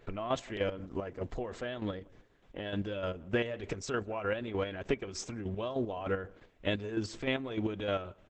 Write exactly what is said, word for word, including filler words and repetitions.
in Austria, like a poor family, and uh, they had to conserve water anyway, and I think it was through well water, and his family would uh,